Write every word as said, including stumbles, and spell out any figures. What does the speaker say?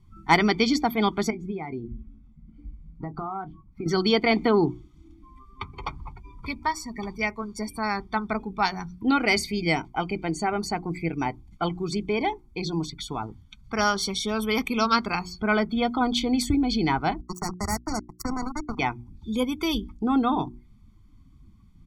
Ara mateix està fent el passeig diari. D'acord, fins al dia trenta-u. Què passa que la tia Conxa està tan preocupada? No res, filla. El que pensàvem s'ha confirmat. El cosí Pere és homosexual. Però si això es veia a quilòmetres. Però la tia Conxa ni s'ho imaginava. Ja. Li ha dit ell? No, no.